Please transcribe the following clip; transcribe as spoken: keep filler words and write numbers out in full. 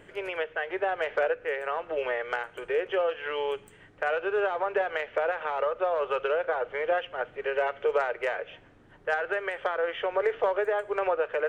نیمه سنگی در محور تهران بومه، محدوده جاجرود، تردد روان در محور هرات و آزادراه قزوین رشت مسیر رفت و برگشت. در ضمن محورهای شمالی فاقد هر گونه مداخلت